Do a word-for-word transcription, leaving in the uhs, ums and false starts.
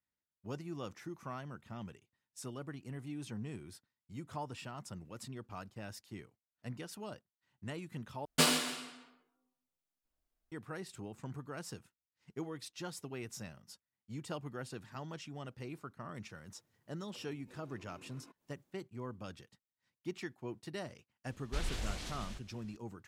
Whether you love true crime or comedy, celebrity interviews or news, you call the shots on what's in your podcast queue. And guess what? Now you can call your price tool from Progressive. It works just the way it sounds. You tell Progressive how much you want to pay for car insurance, and they'll show you coverage options that fit your budget. Get your quote today at progressive dot com to join the over